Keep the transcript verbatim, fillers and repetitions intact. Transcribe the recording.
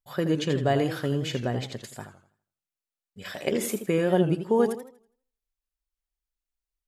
מיוחדת של בעלי חיים שבה השתתפה. מיכאל סיפר על ביקורת